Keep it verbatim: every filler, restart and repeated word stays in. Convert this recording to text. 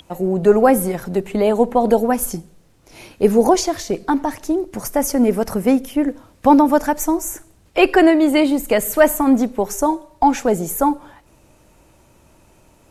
ou de loisirs depuis l'aéroport de Roissy et vous recherchez un parking pour stationner votre véhicule pendant votre absence? Économisez jusqu'à soixante-dix pour cent en choisissant